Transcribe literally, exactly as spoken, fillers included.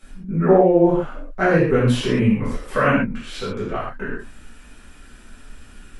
"No, I had been staying with a friend," said the doctor.